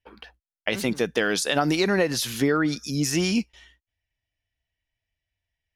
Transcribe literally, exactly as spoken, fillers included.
I mm-hmm. think that there's, and on the internet, it's very easy